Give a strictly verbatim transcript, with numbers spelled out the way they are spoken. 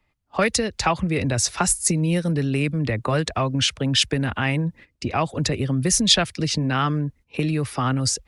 Heute tauchen wir in das faszinierende Leben der Goldaugenspringspinne ein, die auch unter ihrem wissenschaftlichen Namen Heliophanus